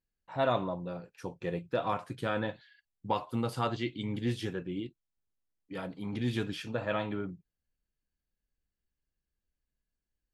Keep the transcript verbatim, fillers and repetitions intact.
her anlamda çok gerekli. Artık yani baktığında sadece İngilizce de değil. Yani İngilizce dışında herhangi bir